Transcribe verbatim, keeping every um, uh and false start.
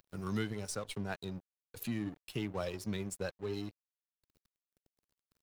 and removing ourselves from that in a few key ways means that we